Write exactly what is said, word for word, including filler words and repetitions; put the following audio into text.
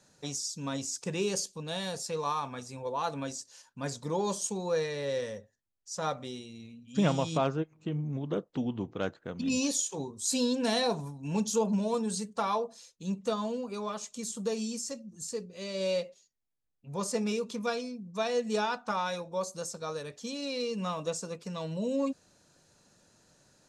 mais, mais crespo, né? Sei lá, mais enrolado, mais, mais grosso, é, sabe? Sim, é uma E, fase que muda tudo e praticamente. isso, sim, né? Muitos hormônios e tal. Então, eu acho que isso daí você, é, você meio que vai, vai aliar, tá? Eu gosto dessa galera aqui, não, dessa daqui não muito.